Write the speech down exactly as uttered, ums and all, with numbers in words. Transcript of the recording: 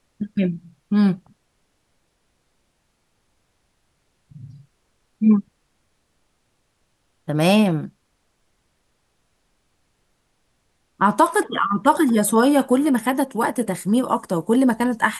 تمام. مم. مم. تمام. اعتقد اعتقد يا سوريا كل ما خدت وقت تخمير اكتر كل ما كانت